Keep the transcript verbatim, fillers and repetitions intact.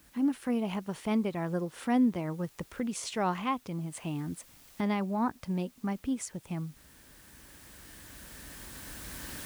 I'm afraid I have offended our little friend there with the pretty straw hat in his hands, and I want to make my peace with him."